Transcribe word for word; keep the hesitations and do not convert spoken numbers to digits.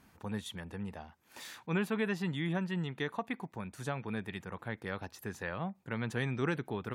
보내주시면 됩니다. 오늘 소개되신 유현진님께 커피 쿠폰 두 장 보내드리도록 할게요. 같이 드세요. 그러면 저희는 노래 듣고 오도록